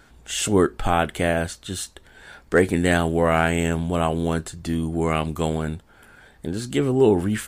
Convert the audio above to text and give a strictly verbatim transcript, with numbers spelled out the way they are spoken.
short podcast, just breaking down where I am, what I want to do, where I'm going, and just give a little refresh